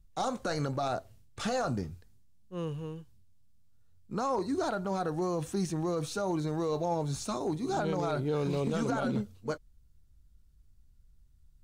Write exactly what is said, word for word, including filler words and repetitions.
I'm thinking about pounding. Mm-hmm. No, you gotta know how to rub feet and rub shoulders and rub arms and soles. You gotta you know how to. You don't know nothing. You gotta. But